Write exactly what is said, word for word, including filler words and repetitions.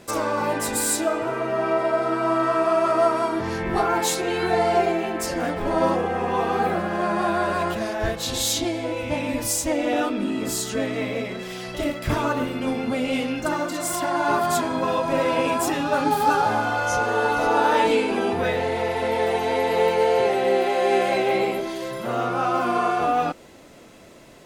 Time to soar. Watch me rain till I pour. I catch a ship, you sail me astray. Get caught in the wind, I'll just have to obey till I'm flying away.